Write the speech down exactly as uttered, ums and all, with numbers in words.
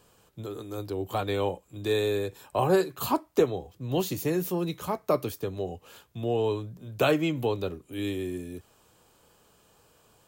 な, なんてお金を。で、あれ、勝っても、もし戦争に勝ったとしても、もう大貧乏になる。えー